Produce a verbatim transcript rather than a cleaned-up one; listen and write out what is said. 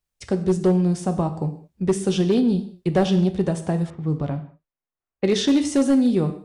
как бездомную собаку, без сожалений и даже не предоставив выбора. Решили все за нее.